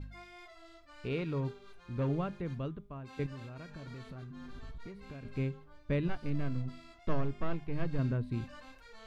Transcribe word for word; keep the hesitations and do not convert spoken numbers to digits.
ਇਹ ਲੋਕ ਗਊਆਂ ਤੇ ਬਲਦ ਪਾਲ ਕੇ ਗੁਜ਼ਾਰਾ ਕਰਦੇ ਸਨ, ਇਸ ਕਰਕੇ ਪਹਿਲਾਂ ਇਹਨਾਂ ਨੂੰ ਧੌਲਪਾਲ ਕਿਹਾ ਜਾਂਦਾ ਸੀ।